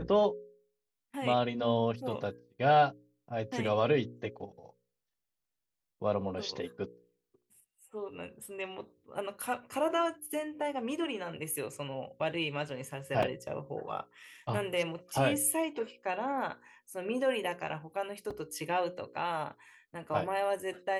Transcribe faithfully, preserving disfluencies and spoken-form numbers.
と、はい、周りの人たちが、あいつが悪いってこう、はい、悪者していく。そうなんですね。もうあのか体全体が緑なんですよ。その悪い魔女にさせられちゃう方は。はい、なんで、もう小さい時から、はい、その緑だから他の人と違うとか、なんかお前は絶対